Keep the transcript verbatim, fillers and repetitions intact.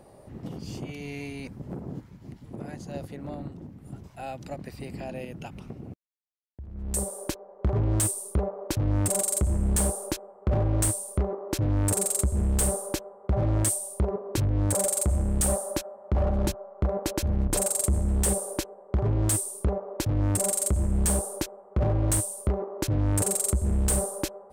și hai să filmăm aproape fiecare etapă.